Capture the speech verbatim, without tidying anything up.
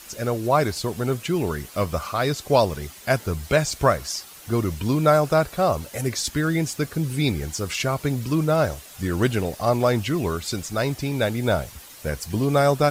and a wide assortment of jewelry of the highest quality at the best price. Go to Blue Nile dot com and experience the convenience of shopping Blue Nile, the original online jeweler since nineteen ninety-nine. That's Blue Nile dot com.